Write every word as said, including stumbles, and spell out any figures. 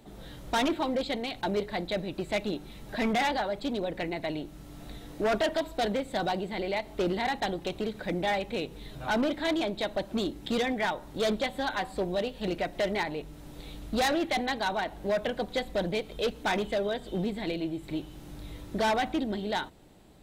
पाणी फाउंडेशनने आमिर खानच्या भेटीसाठी खंडाळा गावाची निवड करण्यात आली। वॉटर कप स्पर्धेत सहभागी झालेल्या तेल्हारा तालुक्यातील खंडाळा येथे आमिर खान यांच्या पत्नी किरण राव यांच्यासह आज सोमवारी हेलिकॉप्टरने आले। यावेळी त्यांना गावात वॉटर कपच्या स्पर्धेत एक पाणी चळवळ उभी झालेली दिसली। गावातील महिला